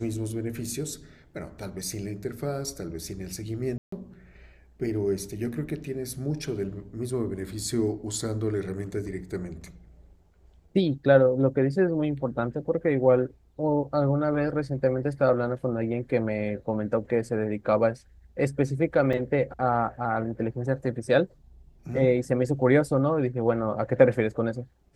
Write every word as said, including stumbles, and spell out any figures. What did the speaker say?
mismos beneficios, bueno, tal vez sin la interfaz, tal vez sin el seguimiento, pero este, yo creo que tienes mucho del mismo beneficio usando la herramienta directamente. Sí, claro, lo que dices es muy importante porque igual o alguna vez recientemente estaba hablando con alguien que me comentó que se dedicaba es- específicamente a, a la inteligencia artificial, Ujú. eh, y se me hizo curioso, ¿no? Y dije, bueno, ¿a qué te refieres con eso?